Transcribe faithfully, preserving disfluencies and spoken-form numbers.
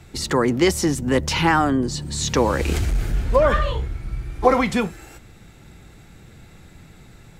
story. This is the town's story. Lori, what do we do?